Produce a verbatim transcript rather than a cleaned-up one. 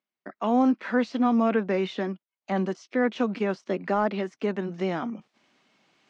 their own personal motivation and the spiritual gifts that God has given them.